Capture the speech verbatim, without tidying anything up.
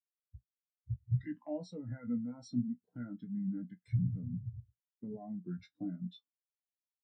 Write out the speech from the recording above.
It also had a massively planned Main United Kingdom, the Longbridge plant.